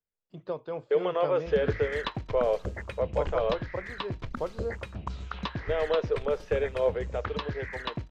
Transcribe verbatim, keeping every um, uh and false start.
Então, tem um Tem uma filme nova também. série também. Qual? Pode, pode Pode, falar. pode, pode dizer, pode dizer. Não, uma, uma série nova aí que tá todo mundo recomendando.